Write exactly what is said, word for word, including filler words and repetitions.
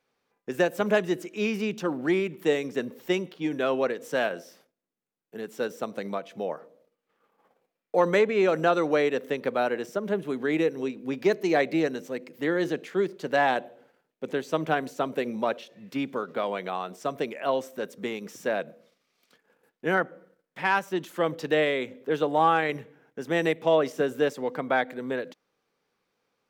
is that sometimes it's easy to read things and think you know what it says, and it says something much more. Or maybe another way to think about it is sometimes we read it and we, we get the idea, and it's like there is a truth to that, but there's sometimes something much deeper going on, something else that's being said. In our passage from today, there's a line, this man named Paul, he says this, and we'll come back in a minute.